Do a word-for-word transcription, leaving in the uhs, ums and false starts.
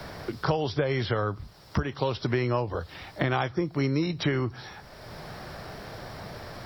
Cole's days are pretty close to being over. And I think we need to